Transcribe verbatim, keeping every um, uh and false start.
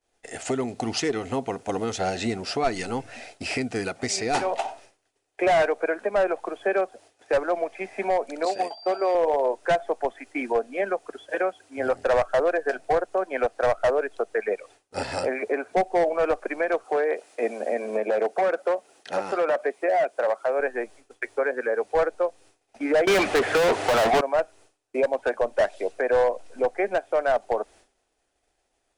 fueron cruceros, ¿no? Por, por lo menos allí en Ushuaia, ¿no? Y gente de la P C A. Sí, pero, claro, pero el tema de los cruceros se habló muchísimo y no sí. hubo un solo caso positivo, ni en los cruceros, ni en los trabajadores del puerto, ni en los trabajadores hoteleros. El, el foco, uno de los primeros fue en, en el aeropuerto, ah. no solo la P C A, trabajadores de distintos sectores del aeropuerto, y de ahí empezó con alguno más, digamos, el contagio. Pero lo que es la zona por